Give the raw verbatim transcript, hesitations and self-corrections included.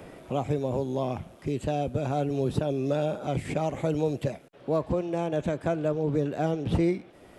رحمه الله كتابها المسمى الشرح الممتع. وكنا نتكلم بالأمس